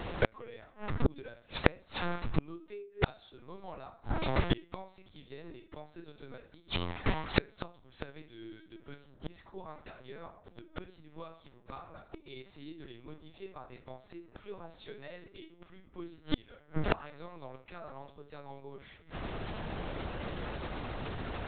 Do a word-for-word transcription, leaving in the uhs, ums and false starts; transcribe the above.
la colère, ou de la tristesse, notez à ce moment-là les pensées qui viennent, les pensées automatiques, cette sorte, vous savez, de, de petits discours intérieurs, de petites voix qui vous parlent, et essayez de les modifier par des pensées plus rationnelles et plus positives. Par exemple, dans le cas d'un entretien d'embauche,